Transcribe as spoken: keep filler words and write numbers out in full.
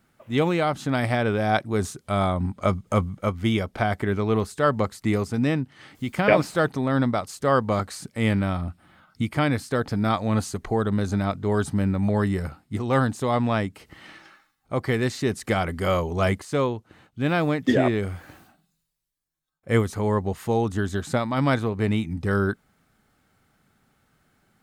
The only option I had of that was um, a, a, a Via packet or the little Starbucks deals. And then you kind of yep. start to learn about Starbucks, and uh, you kind of start to not want to support them as an outdoorsman the more you, you learn. So I'm like, okay, this shit's got to go. Like, so then I went to, yep. it was horrible, Folgers or something. I might as well have been eating dirt.